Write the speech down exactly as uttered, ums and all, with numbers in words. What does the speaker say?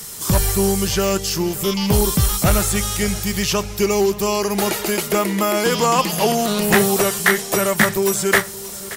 خبط ومش هتشوف النور، انا سكنتي دي شط لو طار مط الدم هيبقى بحور. فورك بالكرافات وسرب